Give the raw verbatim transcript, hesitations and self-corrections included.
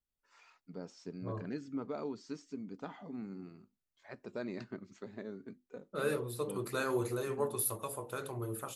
بس اه الميكانيزم بقى والسيستم بتاعهم في حتة تانية. فاهم انت؟ ايوه بالظبط، ف- وتلاقي وتلاقي برضه الثقافه بتاعتهم ما ينفعش